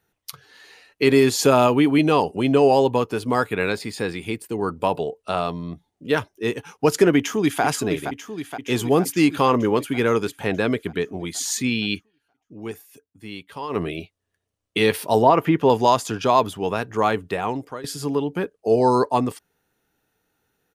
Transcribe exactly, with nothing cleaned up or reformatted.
It is. Uh, we we know we know all about this market, and as he says, he hates the word bubble. Um, yeah, it, what's going to be truly fascinating truly, truly, truly, is once truly, the economy, truly, once we get out of this pandemic a bit, and we see with the economy, if a lot of people have lost their jobs, will that drive down prices a little bit, or on the